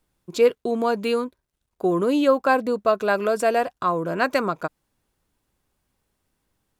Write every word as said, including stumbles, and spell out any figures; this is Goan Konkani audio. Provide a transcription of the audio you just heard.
चेर उमो दिवन कोणूय येवकार दिवपाक लागलो जाल्यार आवडना तें म्हाका.